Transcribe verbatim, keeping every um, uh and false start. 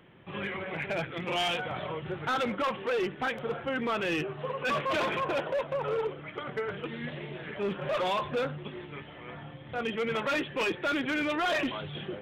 Right. Adam Godfrey, thanks for the food money. Bastard. Stanley's winning the race, boys. Stanley's winning the race.